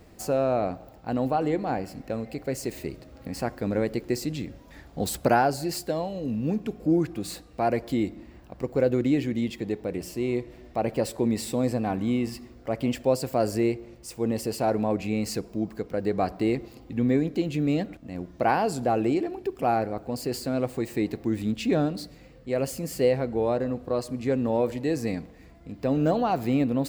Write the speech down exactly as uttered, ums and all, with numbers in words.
a não valer mais. Então, o que vai ser feito? Então, essa Câmara vai ter que decidir. Os prazos estão muito curtos para que a Procuradoria Jurídica dê parecer, para que as comissões analisem, para que a gente possa fazer, se for necessário, uma audiência pública para debater. E, no meu entendimento, né, o prazo da lei é muito claro. A concessão ela foi feita por vinte anos e ela se encerra agora no próximo dia nove de dezembro. Então, não havendo, não